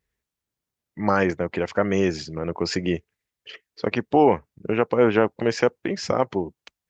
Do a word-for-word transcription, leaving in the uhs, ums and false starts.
mais, né? Eu queria ficar meses, mas não consegui. Só que, pô, eu já, eu já comecei a pensar, pô.